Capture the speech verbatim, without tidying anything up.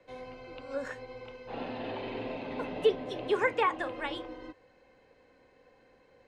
Ugh. You, you heard that though, right?